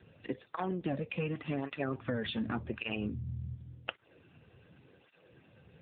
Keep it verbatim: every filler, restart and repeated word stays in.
its own dedicated handheld version of the game.